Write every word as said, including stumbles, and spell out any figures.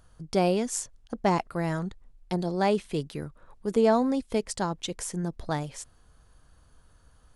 A dais, a background, and a lay figure were the only fixed objects in the place.